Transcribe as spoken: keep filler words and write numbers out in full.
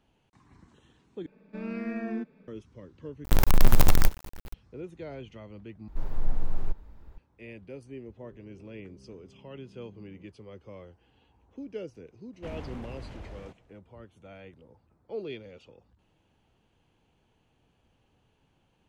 Look at this park, perfect. And this guy's driving a big and doesn't even park in his lane, so it's hard as hell for me to get to my car. Who does that? Who drives a monster truck and parks diagonal? Only an asshole.